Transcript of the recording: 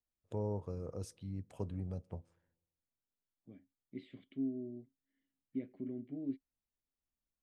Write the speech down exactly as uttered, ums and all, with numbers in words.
rapport euh, à ce qui est produit maintenant. Ouais. Et surtout, il y a Colombo aussi.